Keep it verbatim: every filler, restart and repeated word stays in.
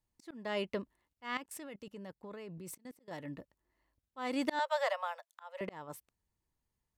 കാശുണ്ടായിട്ടും tax വെട്ടിക്കുന്ന കുറെ ബിസിനസ്സുകാരുണ്ട്. പരിതാപകരമാണ് അവരുടെ അവസ്ഥ.